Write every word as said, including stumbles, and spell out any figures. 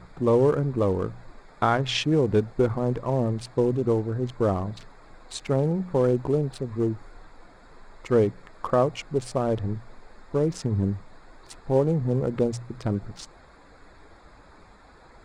lower and lower, eyes shielded behind arms folded over his brows, straining for a glimpse of Ruth. Drake crouched beside him, bracing him, supporting him against the tempest.